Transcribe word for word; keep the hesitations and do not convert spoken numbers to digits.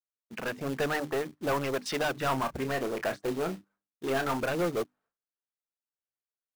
Recientemente, la Universidad Jaume primero de Castellón le ha nombrado doctor.